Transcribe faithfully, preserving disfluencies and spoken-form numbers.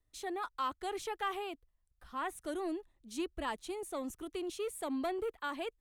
क्षण आकर्षक आहेत, खास करून जी प्राचीन संस्कृतींशी संबंधित आहेत.